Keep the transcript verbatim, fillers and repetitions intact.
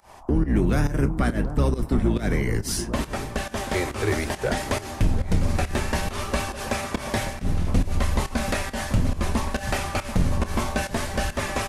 Un lugar para todos tus lugares. Entrevista.